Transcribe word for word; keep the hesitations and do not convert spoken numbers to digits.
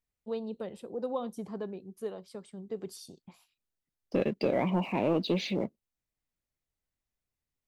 维尼本身，我都忘记他的名字了，小熊，对不起。对对，然后还有就是